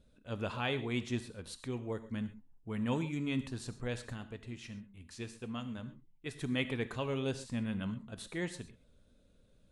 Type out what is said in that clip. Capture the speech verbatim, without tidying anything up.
of the high wages of skilled workmen, where no union to suppress competition exists among them, is to make it a colorless synonym of scarcity.